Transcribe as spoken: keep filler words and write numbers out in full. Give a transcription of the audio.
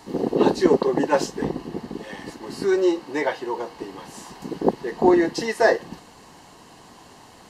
鉢を飛び出して、えー、無数に根が広がっています。でこういう小さい